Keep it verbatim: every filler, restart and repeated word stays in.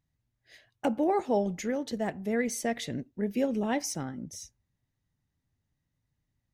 A borehole drilled to that very section revealed life signs.